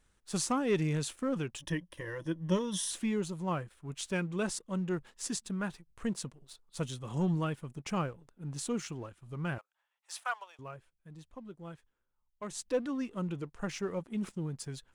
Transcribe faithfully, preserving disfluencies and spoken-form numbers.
Society has further to take care that those spheres of life which stand less under systematic principles, such as the home life of the child and the social life of the man, his family life and his public life, are steadily under the pressure of influences